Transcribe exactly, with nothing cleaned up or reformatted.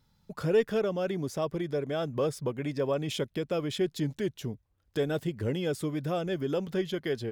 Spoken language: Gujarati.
હું ખરેખર અમારી મુસાફરી દરમિયાન બસ બગડી જવાની શક્યતા વિશે ચિંતિત છું, તેનાથી ઘણી અસુવિધા અને વિલંબ થઈ શકે છે.